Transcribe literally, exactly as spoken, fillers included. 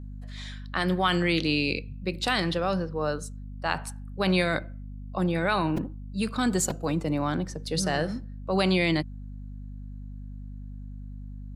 And one really big challenge about it was that when you're on your own, you can't disappoint anyone except yourself. Mm-hmm. But when you're in a